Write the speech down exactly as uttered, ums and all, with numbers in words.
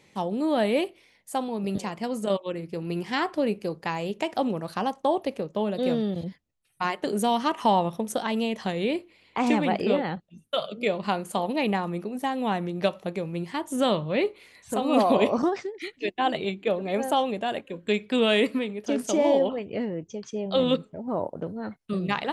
sáu người ấy, xong rồi mình trả theo giờ để kiểu mình hát thôi, thì kiểu cái cách âm của nó khá là tốt. Thì kiểu tôi là kiểu Ừ. phái tự do hát hò và không sợ ai nghe thấy ấy. Chứ À bình vậy thường á. sợ kiểu hàng xóm ngày nào mình cũng ra ngoài mình gặp và kiểu mình hát dở ấy, Xấu xong rồi hổ. người ta lại kiểu ngày hôm sau người ta lại kiểu cười cười mình, thời Trêu xấu trêu hổ. mình, ừ, trêu trêu mình Ừ, xấu hổ đúng không? ừ, Ừ. ngại lắm.